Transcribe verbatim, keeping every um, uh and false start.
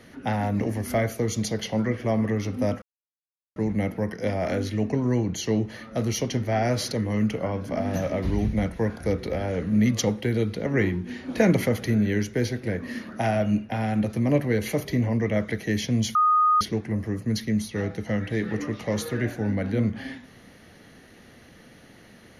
and over five thousand six hundred kilometres of that road network uh, is local roads. So uh, there's such a vast amount of uh, a road network that uh, needs updated every ten to fifteen years basically. Um, and at the minute we have fifteen hundred applications for local improvement schemes throughout the county, which would cost thirty-four million.